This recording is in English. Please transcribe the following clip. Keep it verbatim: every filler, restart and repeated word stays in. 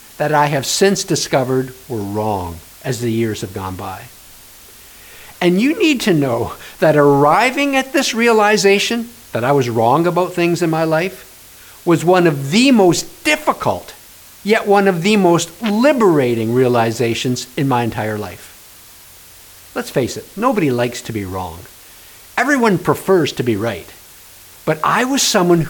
that I have since discovered were wrong as the years have gone by. And you need to know that arriving at this realization that I was wrong about things in my life was one of the most difficult, yet one of the most liberating realizations in my entire life. Let's face it, nobody likes to be wrong. Everyone prefers to be right. But I was someone